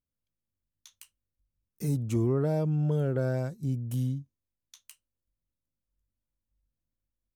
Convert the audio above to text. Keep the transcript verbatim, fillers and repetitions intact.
Ejò rá mọ́ra igi.